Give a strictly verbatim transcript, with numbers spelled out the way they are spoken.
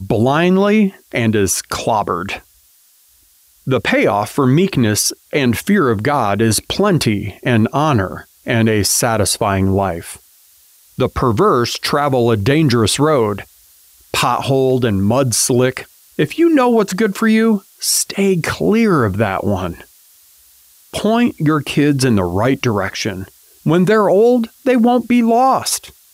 blindly and is clobbered. The payoff for meekness and fear of God is plenty and honor and a satisfying life. The perverse travel a dangerous road, potholed and mud slick. If you know what's good for you, stay clear of that one. Point your kids in the right direction. When they're old, they won't be lost.